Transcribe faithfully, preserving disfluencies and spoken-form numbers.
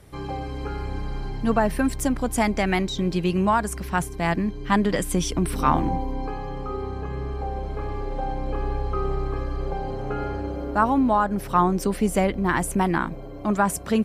Nur bei fünfzehn Prozent der Menschen, die wegen Mordes gefasst werden, handelt es sich um Frauen. Warum morden Frauen so viel seltener als Männer? Und was bringt